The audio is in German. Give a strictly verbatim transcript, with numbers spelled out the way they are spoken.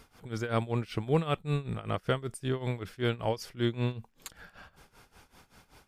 sehr harmonische Monaten in einer Fernbeziehung mit vielen Ausflügen.